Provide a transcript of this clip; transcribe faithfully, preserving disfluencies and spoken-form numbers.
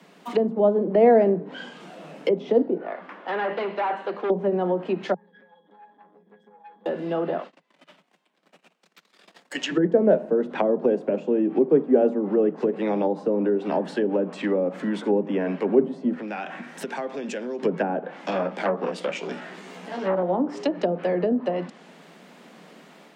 confidence wasn't there, and it should be there. And I think that's the cool thing that we'll keep trying, no doubt. Could you break down that first power play especially? It looked like you guys were really clicking on all cylinders, and obviously it led to a food goal at the end. But what did you see from that? It's the power play in general, but that uh, power play especially. Yeah, they had a long stint out there, didn't they?